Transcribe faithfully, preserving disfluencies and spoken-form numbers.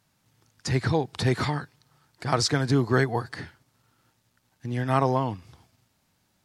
Take hope, take heart. God is going to do a great work. And you're not alone.